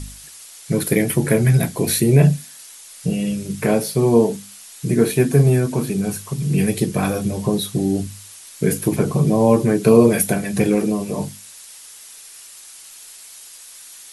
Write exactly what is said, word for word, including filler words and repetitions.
me gustaría enfocarme en la cocina. En caso, digo, sí he tenido cocinas con- bien equipadas, ¿no? Con su estufa con horno y todo. Honestamente, el horno no.